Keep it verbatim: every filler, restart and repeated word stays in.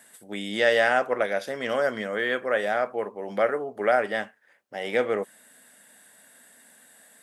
Fui allá por la casa de mi novia, mi novia vive por allá, por, por un barrio popular ya. Marica, pero